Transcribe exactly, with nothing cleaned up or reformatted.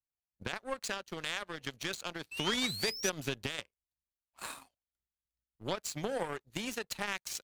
That works out to an average of just under three victims a day. Wow. What's more, these attacks